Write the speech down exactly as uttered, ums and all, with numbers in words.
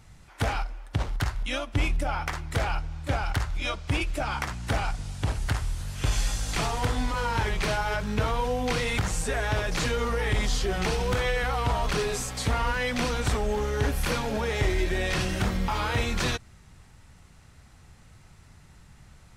cock. You're a peacock, cock, cock. You're a peacock, cock. Oh my God, no exaggeration. Boy, all this time was worth the waiting. I just